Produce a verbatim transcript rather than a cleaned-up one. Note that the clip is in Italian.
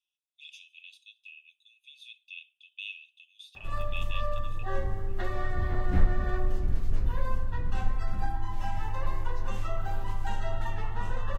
Il giovane ascoltava con viso intento, beato, mostrato